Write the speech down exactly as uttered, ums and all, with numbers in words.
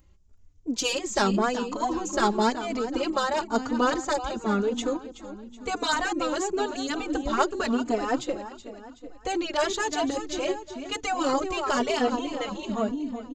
જે સામાયિકો હું સામાન્ય રીતે મારા અખબાર સાથે વાંચું છું, તે મારા દિવસનો નિયમિત ભાગ બની ગયા છે. તે નિરાશાજનક છે કે તેઓ આવતીકાલે અહીં નહીં હોય.